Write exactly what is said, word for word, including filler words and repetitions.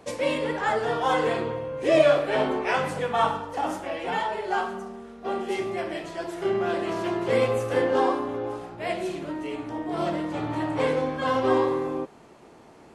Spielen alle Rollen, hier wird ernst gemacht, das Bär gelacht und lebt der Mensch ganz kümmerlich im kleinsten Loch. Berlin und den Humor der Kinder immer noch.